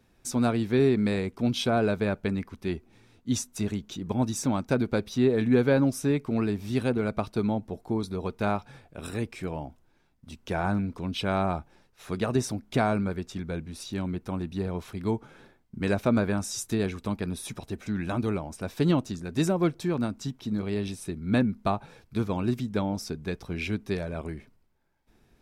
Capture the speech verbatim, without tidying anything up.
Son arrivée, mais Concha l'avait à peine écoutée. Hystérique et brandissant un tas de papiers, elle lui avait annoncé qu'on les virait de l'appartement pour cause de retard récurrent. « Du calme, Concha. Faut garder son calme », avait-il balbutié en mettant les bières au frigo. Mais la femme avait insisté, ajoutant qu'elle ne supportait plus l'indolence, la fainéantise, la désinvolture d'un type qui ne réagissait même pas devant l'évidence d'être jeté à la rue.